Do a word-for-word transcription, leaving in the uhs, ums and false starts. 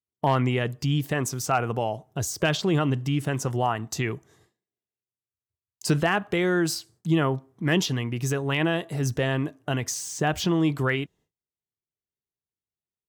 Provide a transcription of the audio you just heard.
on the uh, defensive side of the ball, especially on the defensive line too. So that bears, you know, mentioning because Atlanta has been an exceptionally great